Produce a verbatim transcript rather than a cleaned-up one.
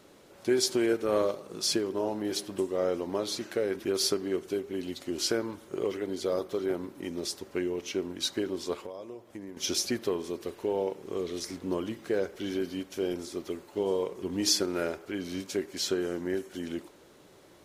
Dejstvo je, da se je v Novem mestu dogajalo marsikaj. Jaz se bi ob tej priliki vsem organizatorjem in nastopajočim iskreno zahvalil in jim čestital za tako raznolike prireditve in za tako domiselne prireditve, ki so jo imeli priliko.